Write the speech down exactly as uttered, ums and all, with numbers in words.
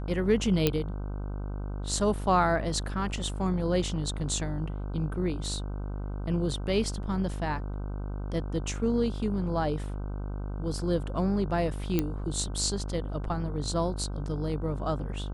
It originated, so far as conscious formulation is concerned, in Greece, and was based upon the fact that the truly human life was lived only by a few who subsisted upon the results of the labor of others.